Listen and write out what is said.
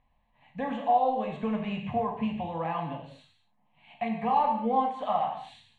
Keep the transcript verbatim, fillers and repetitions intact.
There's always going to be poor people around us. And God wants us